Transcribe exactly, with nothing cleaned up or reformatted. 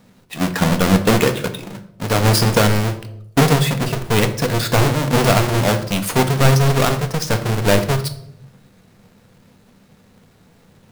Wie kann man damit denn Geld verdienen? Daraus sind dann unterschiedliche Projekte entstanden, unter anderem auch die Fotoreisen, die du anbietest, da kommen wir gleich noch zu.